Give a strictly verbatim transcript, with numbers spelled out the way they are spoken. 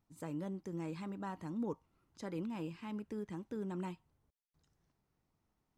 giải ngân từ ngày hai mươi ba tháng một cho đến ngày hai mươi tư tháng tư năm nay.